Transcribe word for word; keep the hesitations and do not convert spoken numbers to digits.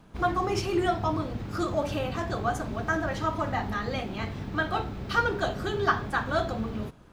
มันก็ไม่ใช่เรื่องปะมึงคือโอเคถ้าเกิดว่าสมมติว่าตั้งจะไปชอบคนแบบนั้นอะไรเงี้ยมันก็ถ้ามันเกิดขึ้นหลังจากเลิกกับมึง